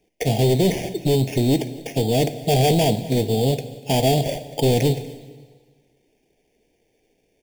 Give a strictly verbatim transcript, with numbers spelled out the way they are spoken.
Cyhoeddwch un pryd clywed ohonom i fod arall gwrdd.